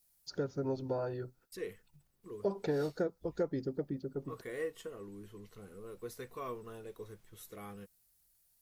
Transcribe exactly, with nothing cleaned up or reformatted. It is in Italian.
Oscar, se non sbaglio. Sì, lui. Ok, ho, cap- ho capito, ho capito, ho capito. Ok, c'era lui sul treno. Questa è qua una delle cose più strane